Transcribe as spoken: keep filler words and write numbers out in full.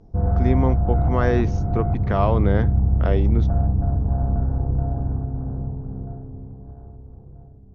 Clima um pouco mais tropical, né? Aí nos